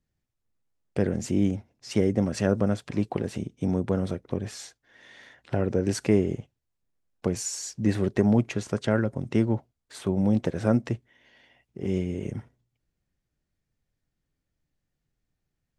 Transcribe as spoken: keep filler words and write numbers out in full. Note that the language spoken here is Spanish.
pero en sí, sí hay demasiadas buenas películas y, y muy buenos actores. La verdad es que, pues, disfruté mucho esta charla contigo, estuvo muy interesante. Eh,